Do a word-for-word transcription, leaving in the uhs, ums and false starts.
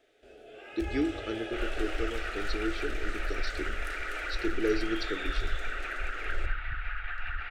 The Duke undertook a program of conservation in the castle, stabilizing its condition.